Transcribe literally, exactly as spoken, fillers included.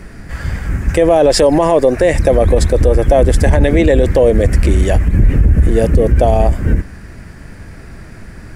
Keväällä se on mahdoton tehtävä, koska tuota, täytyisi tehdä ne viljelytoimetkin ja, ja tuota,